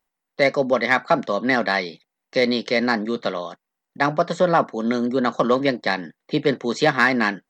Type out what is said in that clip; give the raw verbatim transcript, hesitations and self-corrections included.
แต่ก็บ่ได้รับคำตอบแนวใดแก่นี้แก่นั้นอยู่ตลอดดังประชาชนลาวผู้หนึ่งอยู่นครหลวงเวียงจันทน์ที่เป็นผู้เสียหายนั้น